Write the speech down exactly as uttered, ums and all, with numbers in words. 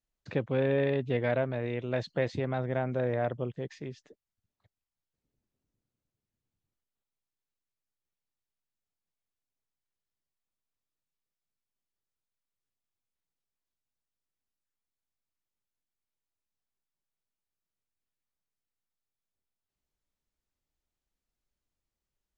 que puede llegar a medir la especie más grande de árbol que existe.